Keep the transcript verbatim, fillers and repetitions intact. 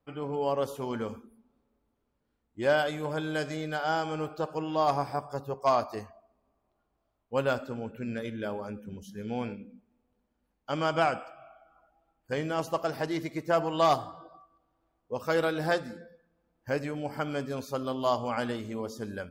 عبده ورسوله يا أيها الذين آمنوا اتقوا الله حق تقاته ولا تموتن إلا وأنتم مسلمون. أما بعد، فإن أصدق الحديث كتاب الله، وخير الهدي هدي محمد صلى الله عليه وسلم،